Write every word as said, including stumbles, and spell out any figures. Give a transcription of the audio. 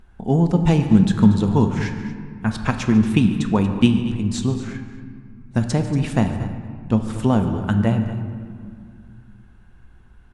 O'er the pavement comes a hush, as pattering feet wade deep in slush, that every feather doth flow and ebb.